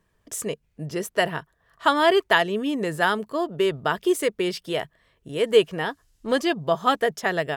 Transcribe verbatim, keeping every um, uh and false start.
اس نے جس طرح ہمارے تعلیمی نظام کو بے باکی سے پیش کیا یہ دیکھنا مجھے بہت اچھا لگا۔